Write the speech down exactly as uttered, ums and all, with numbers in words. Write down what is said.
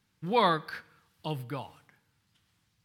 work of God.